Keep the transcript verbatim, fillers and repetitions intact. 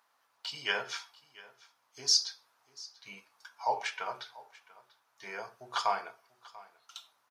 Kiew ist die Hauptstadt der Ukraine.